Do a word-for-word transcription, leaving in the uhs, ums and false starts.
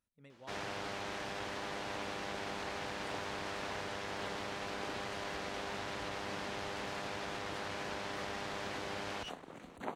You may walk.